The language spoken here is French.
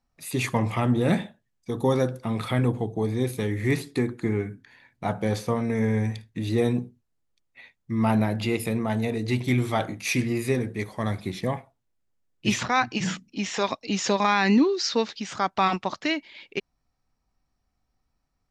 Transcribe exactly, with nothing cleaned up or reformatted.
Si je comprends bien, ce que vous êtes en train de proposer, c'est juste que la personne euh, vienne manager, c'est une manière de dire qu'il va utiliser le pétrole en question. Si Il je sera, il, s- il sera, il sera à nous, sauf qu'il ne sera pas importé.